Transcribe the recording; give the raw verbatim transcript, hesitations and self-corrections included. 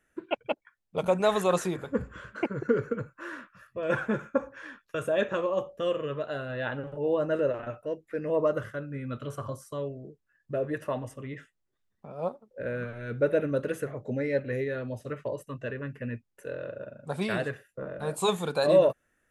لقد نفذ رصيدك. ف... فساعتها بقى اضطر بقى، يعني هو نال العقاب في ان هو بقى دخلني مدرسة خاصة وبقى بيدفع مصاريف، اه، آه، بدل المدرسة الحكومية اللي هي مصاريفها اصلا تقريبا كانت، آه، مش مفيش، عارف. كانت اه صفر تقريبا. اه